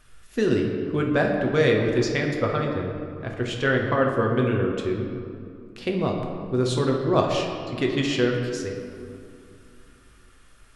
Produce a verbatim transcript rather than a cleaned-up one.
Philly, who had backed away with his hands behind him, after staring hard for a minute or two, came up with a sort of rush to get his share of kissing.